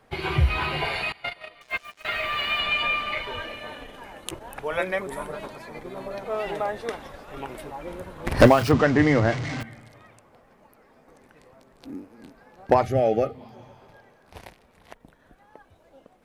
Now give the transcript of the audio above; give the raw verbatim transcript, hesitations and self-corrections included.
Himanshu continue है। पांचवा over,